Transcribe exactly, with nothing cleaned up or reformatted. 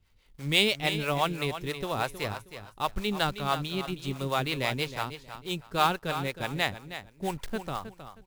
में एनरॉन नेतृत्व आसेआ अपनी नाकामियें दी जिम्मेवारी लैने शा इन्कार करने कन्नै कुंठत आं।